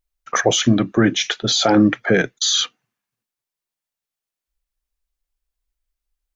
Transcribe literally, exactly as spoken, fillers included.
crossing the bridge to the sand pits.